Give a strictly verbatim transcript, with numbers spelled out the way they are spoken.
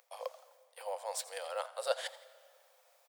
ja, vad fan ska man göra? Alltså,